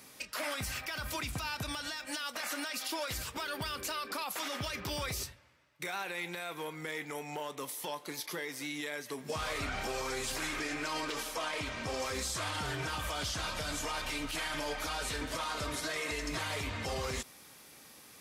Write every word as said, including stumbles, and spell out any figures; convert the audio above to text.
Coins, got a forty-five in my lap now, that's a nice choice. Ride around town, car full of white boys. God ain't never made no motherfuckers crazy as the white boys. We been known to fight, boys. Sign off our shotguns, rocking camo, causing problems late at night, boys.